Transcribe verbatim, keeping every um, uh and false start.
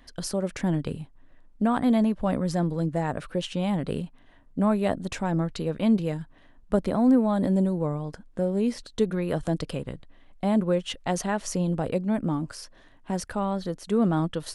a sort of trinity, not in any point resembling that of Christianity, nor yet the Trimurti of India, but the only one in the New World, the least degree authenticated, and which, as half seen by ignorant monks, has caused its due amount of